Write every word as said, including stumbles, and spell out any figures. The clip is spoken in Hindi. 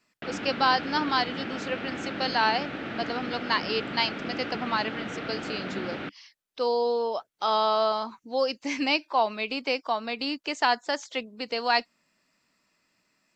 उसके बाद ना हमारे जो दूसरे प्रिंसिपल आए, मतलब हम लोग ना एट नाइन्थ में थे तब हमारे प्रिंसिपल चेंज हुए। तो आ, वो इतने कॉमेडी थे, कॉमेडी के साथ साथ स्ट्रिक्ट भी थे वो।